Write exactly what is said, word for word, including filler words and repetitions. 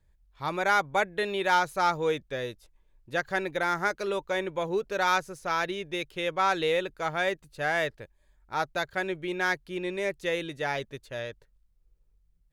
हमरा बड्ड निराशा होइत अछि जखन ग्राहकलोकनि बहुत रास साड़ी देखेबा लेल कहैत छथि आ तखन बिना किनने चलि जाइत छथि।